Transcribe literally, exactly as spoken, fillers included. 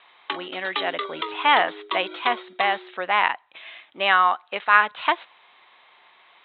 we energetically test, they test best for that. Now, if I test